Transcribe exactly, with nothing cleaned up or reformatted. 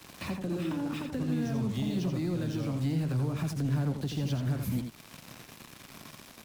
حتى حتى الجونفي ولا جو جونفي، هذا هو حسب النهار وقتاش يرجع نهار اثنين.